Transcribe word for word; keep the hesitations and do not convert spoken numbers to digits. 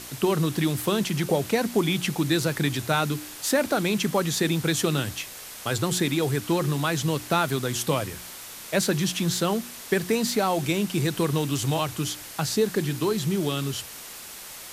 retorno triunfante de qualquer político desacreditado certamente pode ser impressionante, mas não seria o retorno mais notável da história. Essa distinção pertence a alguém que retornou dos mortos há cerca de dois mil anos